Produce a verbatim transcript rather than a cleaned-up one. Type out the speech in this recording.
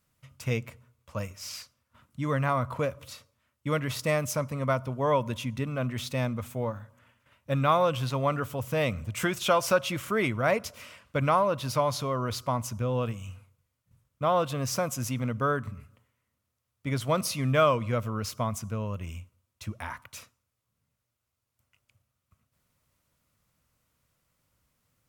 take place. You are now equipped. You understand something about the world that you didn't understand before. And knowledge is a wonderful thing. The truth shall set you free, right? But knowledge is also a responsibility. Knowledge, in a sense, is even a burden. Because once you know, you have a responsibility to act.